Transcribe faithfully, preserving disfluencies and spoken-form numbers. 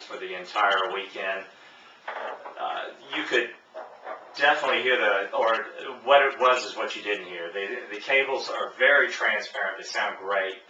for the entire weekend. Uh, you could definitely hear the, or what it was is what you didn't hear. They, the cables are very transparent. They sound great.